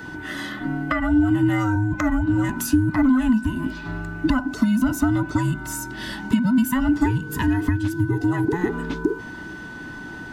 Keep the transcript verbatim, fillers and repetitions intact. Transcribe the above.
I don't want to know, I don't want to, I don't want anything. But please don't sell no plates. People be selling plates and their fridges be looking like that.